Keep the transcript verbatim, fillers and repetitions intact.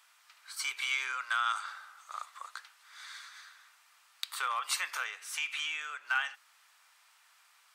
C P U, nah. Oh, fuck. So I'm just gonna tell you, C P U nine